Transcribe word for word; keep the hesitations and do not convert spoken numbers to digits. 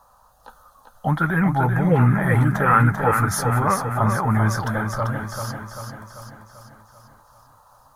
Unter den Bourbonen erhielt er eine Professur an der Universität Paris.